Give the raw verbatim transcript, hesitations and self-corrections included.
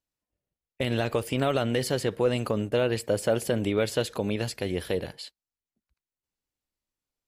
En la cocina holandesa se puede encontrar esta salsa en diversas comidas callejeras.